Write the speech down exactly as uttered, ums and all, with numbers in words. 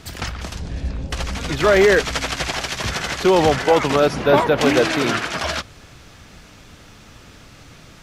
He's right here. Two of them, both of them. That's, that's definitely that team.